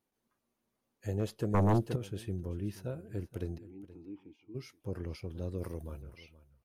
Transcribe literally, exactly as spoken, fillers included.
En este momento se simboliza el prendimiento de Jesús por los soldados romanos.